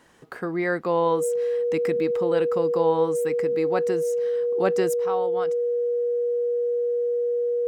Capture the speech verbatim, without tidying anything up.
career goals, they could be political goals, they could be what does what does Powell want